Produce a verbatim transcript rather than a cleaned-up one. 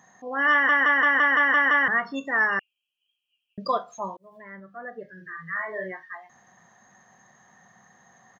เพราะว่าที่จะกฎของโรงแรมแล้วก็ระเบียบต่างๆได้เลยอะค่ะ